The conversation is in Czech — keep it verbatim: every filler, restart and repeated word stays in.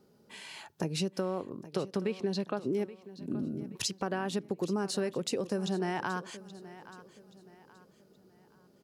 Takže to, to, to bych neřekla. Mně připadá, že pokud má člověk oči otevřené a